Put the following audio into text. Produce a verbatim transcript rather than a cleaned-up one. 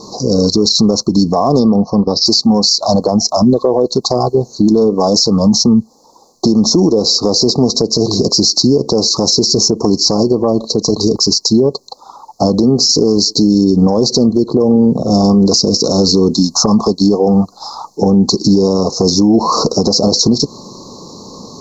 So ist zum Beispiel die Wahrnehmung von Rassismus eine ganz andere heutzutage. Viele weiße Menschen geben zu, dass Rassismus tatsächlich existiert, dass rassistische Polizeigewalt tatsächlich existiert. Allerdings ist die neueste Entwicklung, ähm, das heißt also die Trump-Regierung und ihr Versuch, das alles zunichte